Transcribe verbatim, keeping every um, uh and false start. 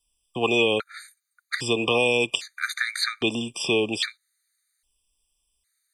tournée euh, Prison Break, Bellix, euh, Mission